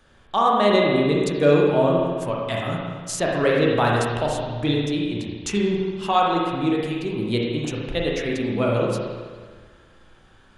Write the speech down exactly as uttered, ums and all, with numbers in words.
Are men and women to go on forever, separated by this possibility into two hardly communicating and yet interpenetrating worlds?